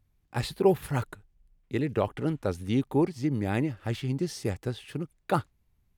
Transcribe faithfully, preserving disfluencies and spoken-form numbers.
اسہ تروو پھرٛکھ ییٚلہ ڈاکٹرن تصدیق کوٚر ز میانہ ہشہِ ہٕنٛدس صحتس چھنہٕ کانٛہہ۔